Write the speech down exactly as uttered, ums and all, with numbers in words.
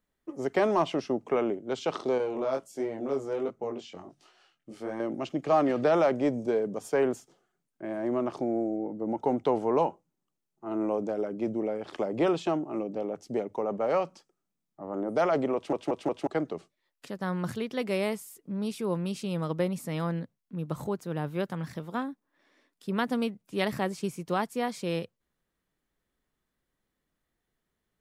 זה כן משהו שהוא כללי, לשחרר, להעצים, לזה, לפה, לשם. ומה שנקרא, אני יודע להגיד בסיילס, האם אנחנו במקום טוב או לא. אני לא יודע להגיד אולי איך להגיע לשם, אני לא יודע להצביע על כל הבעיות, אבל אני יודע להגיד לו, תשמע, תשמע, תשמע, תשמע, כן טוב. כשאתה מחליט לגייס מישהו או מישהי עם הרבה ניסיון מבחוץ ולהביא אותם לחברה, כמעט תמיד תהיה לך איזושהי סיטואציה ש...